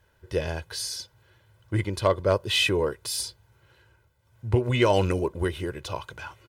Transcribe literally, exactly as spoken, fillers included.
Dax. We can talk about the shorts. But we all know what we're here to talk about.